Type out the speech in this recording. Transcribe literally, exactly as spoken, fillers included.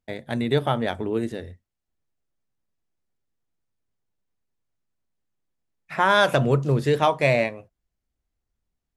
ไอ้อันนี้ด้วยความอยากรู้เฉยๆถ้าสมมติหนูชื่อข้าวแกง